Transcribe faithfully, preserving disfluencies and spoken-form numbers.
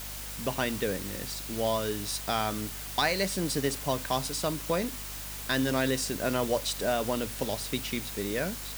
behind doing this was um, I listened to this podcast at some point, and then I listened and I watched uh, one of Philosophy Tube's videos,